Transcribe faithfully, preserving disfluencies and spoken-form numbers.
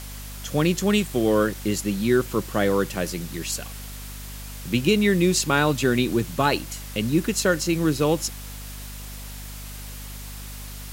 twenty twenty-four is the year for prioritizing yourself. Begin your new smile journey with Byte, and you could start seeing results